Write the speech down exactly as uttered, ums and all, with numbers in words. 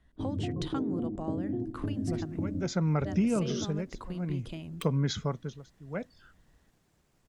Hold your tongue, little baller. The queen's coming. L'estiuet de Sant Martí, els ocellets van venir. Com més fort és l'estiuet,